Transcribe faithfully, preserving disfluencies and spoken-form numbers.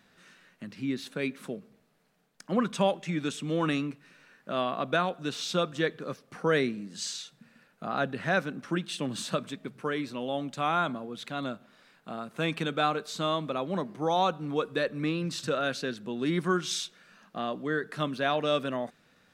and He is faithful. I want to talk to you this morning uh, about this subject of praise. Uh, I haven't preached on the subject of praise in a long time. I was kind of uh, thinking about it some, but I want to broaden what that means to us as believers, uh, where it comes out of in our